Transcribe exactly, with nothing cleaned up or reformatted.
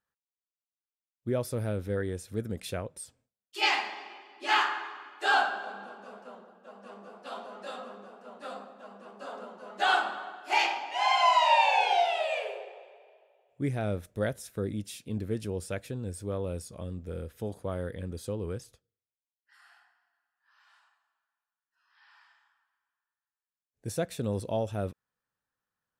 We also have various rhythmic shouts. We have breaths for each individual section, as well as on the full choir and the soloist. The sectionals all have